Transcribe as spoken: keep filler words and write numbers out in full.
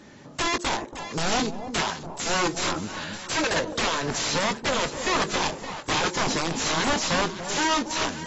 都在以短资长，借短期的负债来进行长期资产